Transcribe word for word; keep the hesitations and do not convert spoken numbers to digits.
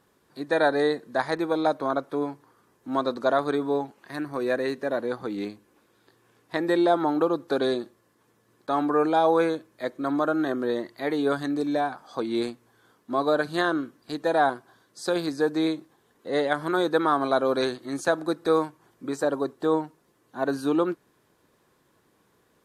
हितारे दाहे बल्ला तुम्हारा तो मददगारा फरिब हेन हयारे हितारे हये हेंदिल्ला मंगडोर उत्तरे तम्ब्रोलावे एक नम्बर नेमरे एडियो हेंदिल्ला हये मगर हियान हितारा सही जदि एखनो एदे मामलार इंसाफ करतो विचार करतो और जुलुम